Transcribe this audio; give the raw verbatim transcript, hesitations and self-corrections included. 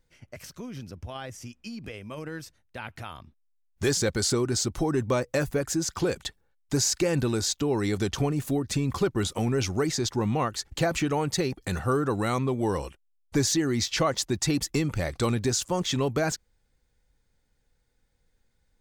Exclusions apply. See ebay motors dot com. This episode is supported by F X's Clipped, the scandalous story of the twenty fourteen Clippers owner's racist remarks captured on tape and heard around the world. The series charts the tape's impact on a dysfunctional basketball.